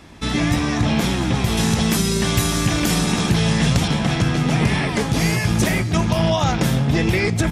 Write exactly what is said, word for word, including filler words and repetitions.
You can't take no more. You need to